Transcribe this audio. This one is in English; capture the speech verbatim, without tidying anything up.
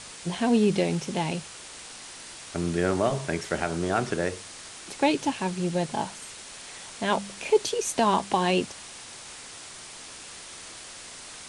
And how are you doing today? I'm doing well. Thanks for having me on today. It's great to have you with us. Now, could you start by